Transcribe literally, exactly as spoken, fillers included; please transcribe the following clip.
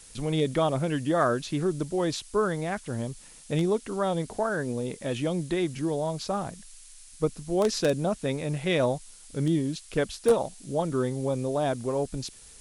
When he had gone a hundred yards, he heard the boys spurring after him, and he looked around inquiringly as young Dave drew alongside. But the boys said nothing, and Hale, amused, kept still, wondering when the lad would open.